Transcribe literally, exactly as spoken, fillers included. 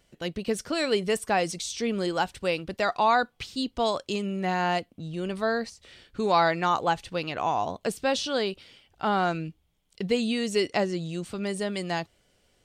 Like, because clearly this guy is extremely left-wing, but there are people in that universe who are not left-wing at all. Especially, um, they use it as a euphemism in that